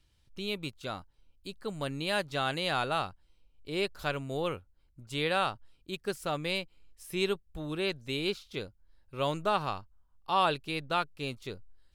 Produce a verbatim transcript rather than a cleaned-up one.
जातियें बिच्चा इक मन्नेआ जाने आह्‌ला एह् खरमोर, जेह्‌ड़ा इक समें सिर पूरे देश च रौंह्‌दा हा, हाल के द्हाकें च